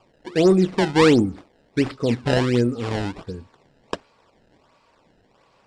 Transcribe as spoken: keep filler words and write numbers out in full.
only for those his companion answered.